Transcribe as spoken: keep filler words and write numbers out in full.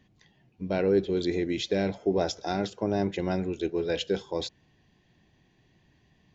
برای توضیح بیشتر خوب است عرض کنم که من روز گذشته خواستم